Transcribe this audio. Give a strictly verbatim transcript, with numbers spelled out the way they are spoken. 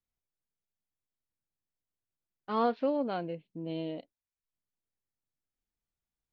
ああ、そうなんですね。